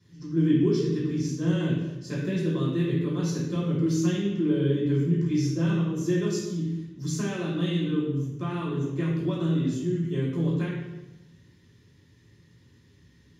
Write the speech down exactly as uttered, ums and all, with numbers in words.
W. Bush était président, certains se demandaient mais comment cet homme un peu simple est devenu président. On disait lorsqu'il vous serre la main, là, ou vous parle, vous regarde droit dans les yeux, puis il y a un contact.